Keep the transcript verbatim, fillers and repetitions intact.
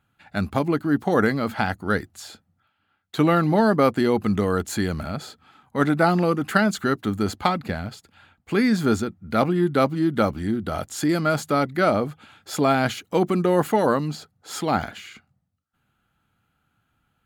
and public reporting of hack rates. To learn more about the Open Door at C M S, or to download a transcript of this podcast, please visit w w w dot c m s dot gov slash open door forums slash.